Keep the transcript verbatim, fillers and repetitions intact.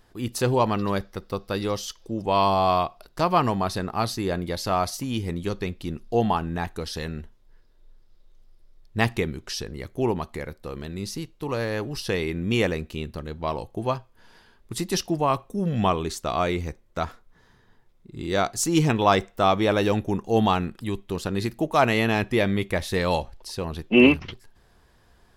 itse huomannut, että tota, jos kuvaa tavanomaisen asian ja saa siihen jotenkin oman näköisen näkemyksen ja kulmakertoimen, niin siitä tulee usein mielenkiintoinen valokuva. Mutta sitten jos kuvaa kummallista aihetta ja siihen laittaa vielä jonkun oman juttunsa, niin sitten kukaan ei enää tiedä, mikä se on. Se on sitten mm.